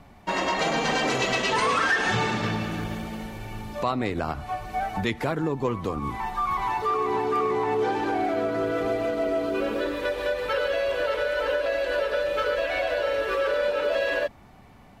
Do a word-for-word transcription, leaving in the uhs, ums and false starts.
Pamela, de Carlo Goldoni.